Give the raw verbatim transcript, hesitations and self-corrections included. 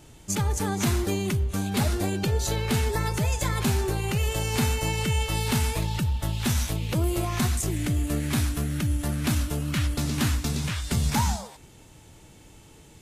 悄悄降低，眼泪冰释那最佳定位，不要急。